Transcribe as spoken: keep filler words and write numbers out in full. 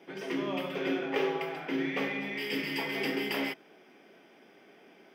بالصلاة عليه.